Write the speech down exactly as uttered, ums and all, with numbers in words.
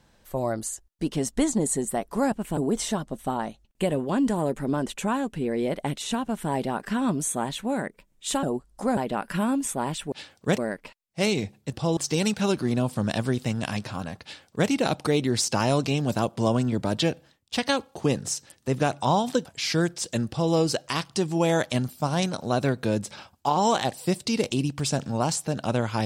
forms. Because businesses that grow with Shopify. Get a one dollar per month trial period at shopify.com slash work. Shopify.com slash work. Hey, it's Paul. It's Danny Pellegrino from Everything Iconic. Ready to upgrade your style game without blowing your budget? Check out Quince. They've got all the shirts and polos, activewear, and fine leather goods, all at fifty to eighty percent less than other high